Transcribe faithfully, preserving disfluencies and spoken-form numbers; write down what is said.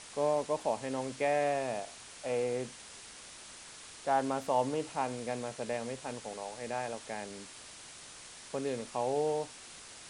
ก็ก็ขอให้น้องแก้ไอการมาซ้อมไม่ทันการมาแสดงไม่ทันของน้องให้ได้แล้วกันคนอื่นเขา